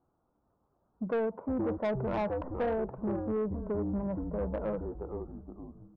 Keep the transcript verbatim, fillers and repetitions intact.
The two decide to ask Sarah to refuse to administer the oath.